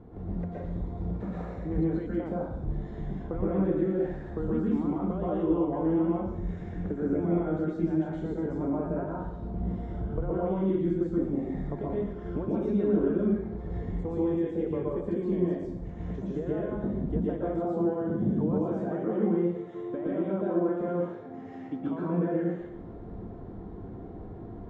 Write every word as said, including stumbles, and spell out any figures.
It was pretty tough. But I'm going to do it for at least a month, probably a little longer than a month, because I think my outdoor season actually starts in a month and a half. But I want you to do this with me, okay? Once you get in the rhythm, it's only going to take you about fifteen minutes. Just get up, get that glass of water, go outside right away, bang out that workout, become better.